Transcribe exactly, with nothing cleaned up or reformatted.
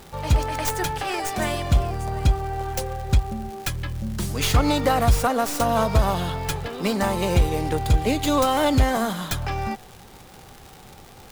Mwishoni darasa la saba, mimi na yeye ndo tulijuana.